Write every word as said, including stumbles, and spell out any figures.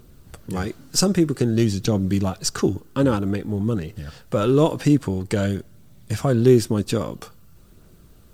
right? Yeah. Some people can lose a job and be like, it's cool, I know how to make more money. Yeah. But a lot of people go, if I lose my job,